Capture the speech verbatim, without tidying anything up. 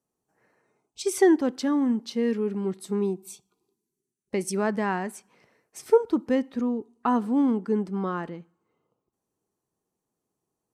și se întorceau în ceruri mulțumiți. Pe ziua de azi, Sfântul Petru a avut un gând mare.